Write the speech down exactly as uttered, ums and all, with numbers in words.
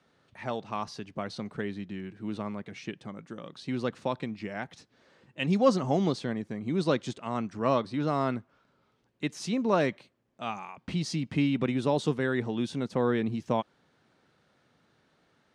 held hostage by some crazy dude who was on like a shit ton of drugs. He was like fucking jacked. And he wasn't homeless or anything. He was like just on drugs. He was on, it seemed like uh, P C P, but he was also very hallucinatory, and he thought